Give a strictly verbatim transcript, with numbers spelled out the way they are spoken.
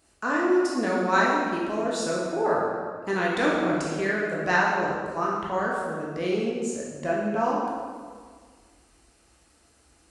I want to know why the people are so poor, and I don't want to hear of the Battle of Clontarf or the Danes at Dundalk.